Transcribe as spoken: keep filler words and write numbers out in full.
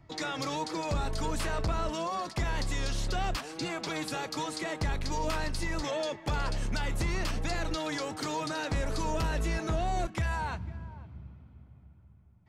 Руку откуся по локти, чтоб не быть закуской, как у антилопа. Найди верную икру наверху одиноко.